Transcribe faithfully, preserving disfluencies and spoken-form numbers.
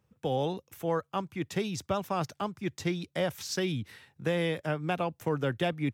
Ball for amputees. Belfast Amputee F C. They uh, met up for their debut